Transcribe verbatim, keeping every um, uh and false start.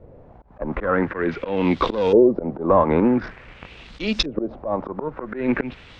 and caring for his own clothes and belongings, each is responsible for being concerned